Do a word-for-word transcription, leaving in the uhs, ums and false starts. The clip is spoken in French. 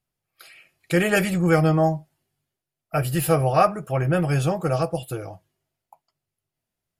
Quel est l'avis du Gouvernement ? Avis défavorable pour les mêmes raisons que la rapporteure.